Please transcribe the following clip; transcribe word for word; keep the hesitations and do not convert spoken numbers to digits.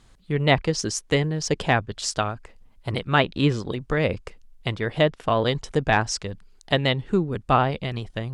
Your neck is as thin as a cabbage stalk, and it might easily break, and your head fall into the basket, and then who would buy anything?